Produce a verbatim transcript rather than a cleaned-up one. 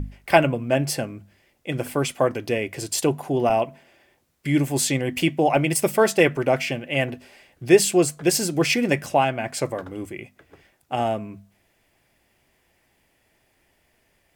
kind of momentum in the first part of the day because it's still cool out, beautiful scenery, people. I mean, it's the first day of production, and this was this is we're shooting the climax of our movie. Um,